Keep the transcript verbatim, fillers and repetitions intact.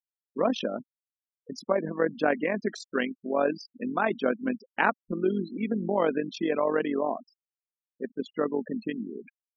Russia, in spite of her gigantic strength, was, in my judgment, apt to lose even more than she had already lost, if the struggle continued.